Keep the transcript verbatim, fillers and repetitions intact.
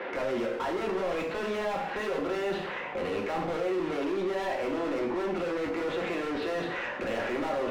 Cabello. Ayer nueva victoria cero tres en el campo del Melilla en un encuentro en el que los ejidenses reafirmaron